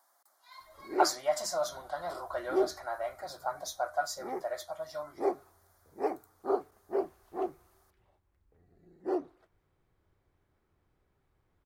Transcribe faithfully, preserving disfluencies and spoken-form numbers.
Els viatges a les muntanyes rocalloses canadenques van despertar el seu interès per la geologia.